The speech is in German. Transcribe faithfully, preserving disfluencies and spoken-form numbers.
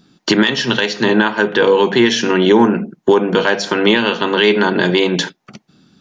Die Menschenrechte innerhalb der Europäischen Union wurden bereits von mehreren Rednern erwähnt.